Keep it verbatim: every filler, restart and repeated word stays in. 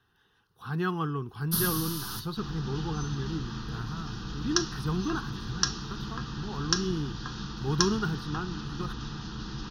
관영 언론, 관제 언론이 나서서 그냥 몰고 가는 면이 있는데 아하. 우리는 그 정도는 아니잖아요. 그렇죠. 뭐 언론이 보도는 하지만 이거